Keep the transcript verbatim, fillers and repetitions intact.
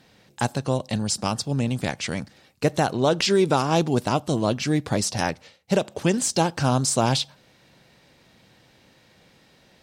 ethical, and responsible manufacturing. Get that luxury vibe without the luxury price tag. Hit up quince.com slash